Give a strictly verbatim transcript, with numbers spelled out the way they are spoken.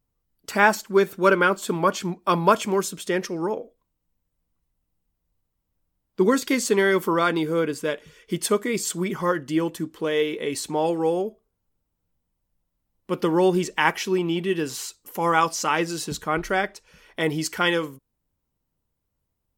tasked with what amounts to much a much more substantial role. The worst case scenario for Rodney Hood is that he took a sweetheart deal to play a small role, but the role he's actually needed is far outsizes his contract, and he's kind of